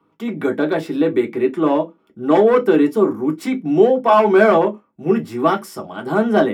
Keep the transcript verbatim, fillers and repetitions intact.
पौश्टीक घटक आशिल्ले बेकरेंतलो नवो तरेचो रुचीक मोव पांव मेळ्ळो म्हूण जीवाक समाधान जालें.